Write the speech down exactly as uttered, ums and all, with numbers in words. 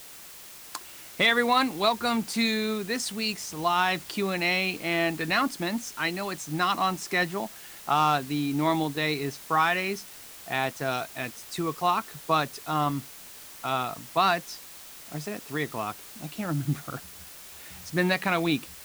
Hey everyone, welcome to this week's live Q and A and announcements. I know it's not on schedule. Uh, the normal day is Fridays at uh, at two o'clock, but um, uh, but or is it at three o'clock? I can't remember. It's been that kind of week.